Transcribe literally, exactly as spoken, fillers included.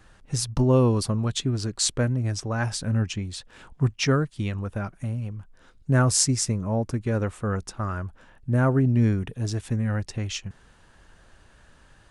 His blows, on which he was expending his last energies, were jerky and without aim, now ceasing altogether for a time, now renewed as if in irritation.